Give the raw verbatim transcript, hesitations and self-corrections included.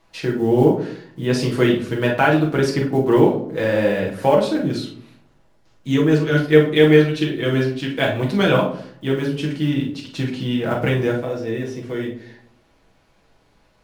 Chegou e assim, foi, foi metade do preço que ele cobrou, é, fora o serviço. E eu mesmo, eu, eu, eu mesmo tive, eu mesmo tive, é, muito melhor, e eu mesmo tive que, tive que aprender a fazer, e assim, foi,